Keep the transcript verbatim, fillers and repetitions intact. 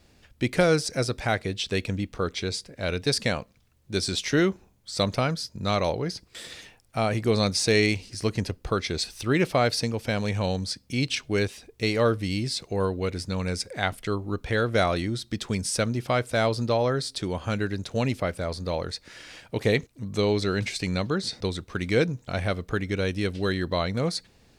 because as a package, they can be purchased at a discount. This is true sometimes, not always. Uh, he goes on to say he's looking to purchase three to five single-family homes, each with A R Vs, or what is known as after repair values, between seventy-five thousand dollars to one hundred twenty-five thousand dollars. Okay, those are interesting numbers. Those are pretty good. I have a pretty good idea of where you're buying those.